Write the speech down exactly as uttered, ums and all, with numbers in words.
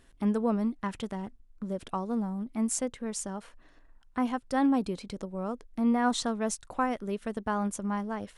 And the woman, after that, lived all alone, and said to herself, I have done my duty to the world, and now shall rest quietly for the balance of my life.